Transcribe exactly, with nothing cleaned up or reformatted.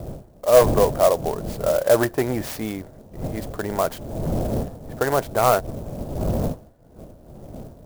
of boat paddle boards. Uh, everything you see, he's pretty much he's pretty much done.